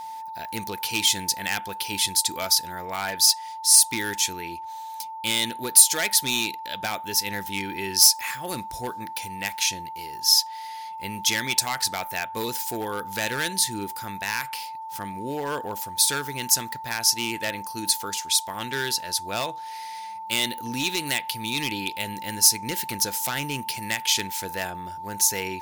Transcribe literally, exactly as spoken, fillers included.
uh, implications and applications to us in our lives spiritually. And what strikes me about this interview is how important connection is. And Jeremy talks about that both for veterans who have come back from war or from serving in some capacity. That includes first responders as well. And leaving that community and, and the significance of finding connection for them once they